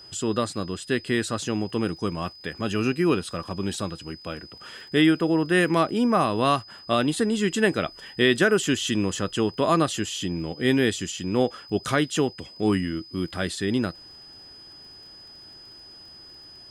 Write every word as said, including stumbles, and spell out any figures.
を出すなどして経営刷新を求める声もあって、まあ、上場企業ですから株主さんたちもいっぱいいるというところで、まあ、今はにせんにじゅういちねんから、えー、ジャル 出身の社長とアナ出身の エーエヌエー 出身の会長という体制になって